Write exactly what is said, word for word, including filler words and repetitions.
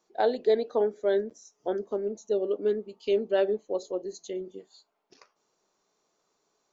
The Allegheny Conference on Community Development became the driving force for these changes.